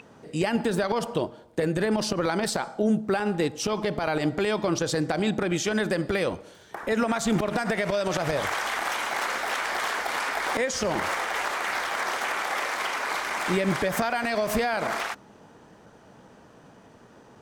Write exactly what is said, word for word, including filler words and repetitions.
Y antes de agosto tendremos sobre la mesa un plan de choque para el empleo con sesenta mil previsiones de empleo. Es lo más importante que podemos hacer. Eso. Y empezar a negociar